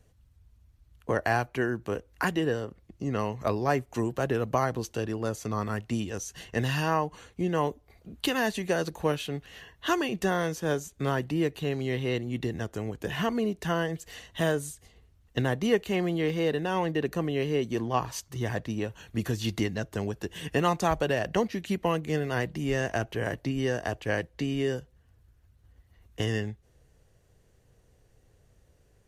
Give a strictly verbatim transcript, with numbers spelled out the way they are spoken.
or after, but I did a, you know, a life group. I did a Bible study lesson on ideas and how, you know, can I ask you guys a question? How many times has an idea came in your head and you did nothing with it? How many times has an idea came in your head and not only did it come in your head, you lost the idea because you did nothing with it? And on top of that, don't you keep on getting idea after idea after idea? And